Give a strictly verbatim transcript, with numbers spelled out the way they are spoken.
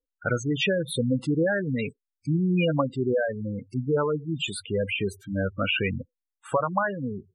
различаются материальные и нематериальные идеологические общественные отношения. Формальные